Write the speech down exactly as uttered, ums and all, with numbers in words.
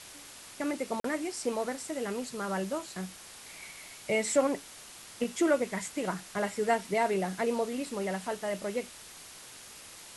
prácticamente como nadie, sin moverse de la misma baldosa. Eh, son el chulo que castiga a la ciudad de Ávila, al inmovilismo y a la falta de proyecto.